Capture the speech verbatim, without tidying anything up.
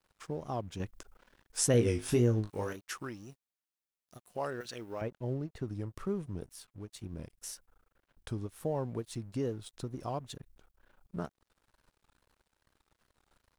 natural object, say a field or a tree, acquires a right only to the improvements which he makes, to the form which he gives to the object, not